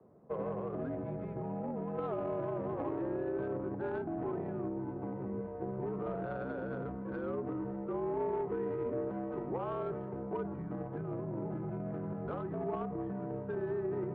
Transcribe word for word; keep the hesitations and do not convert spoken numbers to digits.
What you do, now you want to say